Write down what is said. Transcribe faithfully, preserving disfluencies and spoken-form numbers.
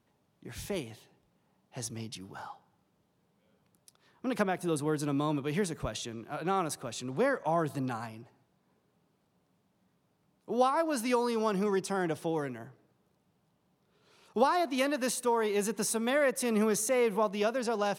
Your faith has made you well. I'm going to come back to those words in a moment, but here's a question, an honest question. Where are the nine? Why was the only one who returned a foreigner? Why at the end of this story is it the Samaritan who is saved while the others are left